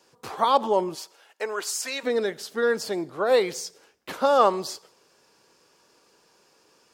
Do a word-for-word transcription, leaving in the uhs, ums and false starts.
problems in receiving and experiencing grace comes